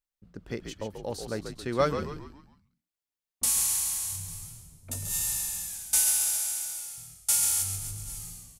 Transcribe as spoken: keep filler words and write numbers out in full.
the pitch of oscillator two only.